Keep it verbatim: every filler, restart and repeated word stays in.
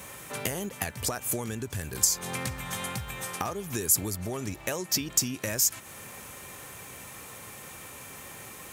and at platform independence. Out of this was born the L T T S